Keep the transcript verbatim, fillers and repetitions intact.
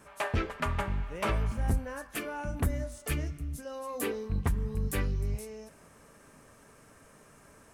There's a natural mystic flowing through the air.